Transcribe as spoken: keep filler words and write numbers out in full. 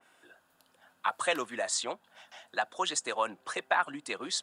Après l'ovulation, la progestérone prépare l'utérus